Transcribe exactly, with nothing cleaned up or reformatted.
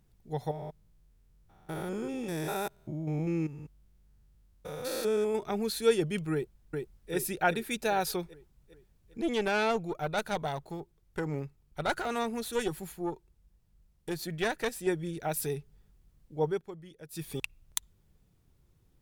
wɔ hɔ. Ahosuo yɛ bibire. Esi ade fitaa so. Ne nyinaa gu adaka baako pɛ mu. Adaka no ahosuo yɛ fufuo. Esudua kɛseɛ bi ase wɔ bepɔ bi atifi.